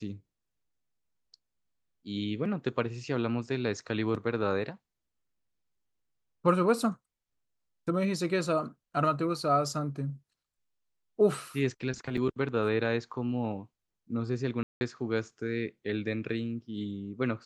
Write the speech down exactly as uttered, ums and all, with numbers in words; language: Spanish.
Sí. Y bueno, ¿te parece si hablamos de la Excalibur verdadera? Por supuesto. Tú me dijiste que esa arma te gustaba bastante. Sí, Uf, es que la Excalibur verdadera es como, no sé si alguna vez jugaste Elden Ring y bueno,